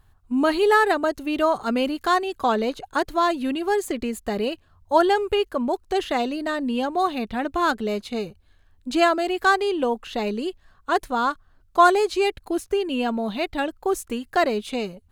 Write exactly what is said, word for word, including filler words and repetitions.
મહિલા રમતવીરો અમેરિકાની કોલેજ અથવા યુનિવર્સિટી સ્તરે ઓલિમ્પિક મુક્ત શૈલીના નિયમો હેઠળ ભાગ લે છે, જે અમેરિકાની લોક શૈલી અથવા કોલેજિયેટ કુસ્તી નિયમો હેઠળ કુસ્તી કરે છે.